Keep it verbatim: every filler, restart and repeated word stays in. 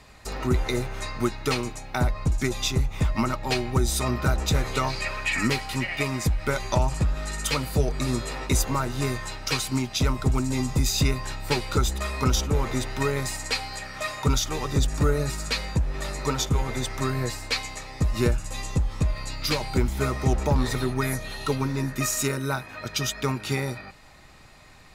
Pretty, we don't act bitchy. Man, I always on that cheddar, making things better. twenty fourteen, it's my year. Trust me, G, I'm going in this year. Focused, gonna slaughter this breath. Gonna slaughter this breath. Gonna slaughter this breath. Yeah. Dropping verbal bombs everywhere. Going in this year like I just don't care.